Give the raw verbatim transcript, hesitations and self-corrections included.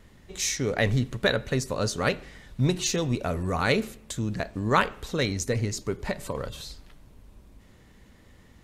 Make sure, and he prepared a place for us, right? Make sure we arrive to that right place that he's prepared for us.